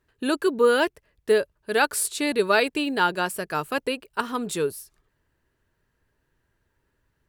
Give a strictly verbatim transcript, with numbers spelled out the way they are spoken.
لُکہٕ بٲتھ تہٕ رقٕص چھِ رِوٲیتی ناگا ثقافتٕکۍ اَہَم جُز۔